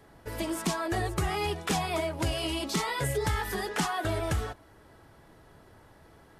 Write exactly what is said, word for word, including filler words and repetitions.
Things gonna break it, we just laugh about it.